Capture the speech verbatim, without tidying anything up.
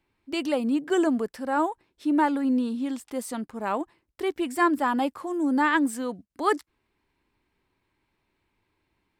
देग्लायनि गोलोम बोथोराव हिमालयनि हिल स्टेशनफोराव ट्रेफिक जाम जानायखौ नुना आं जोबोद गिदोंमोन।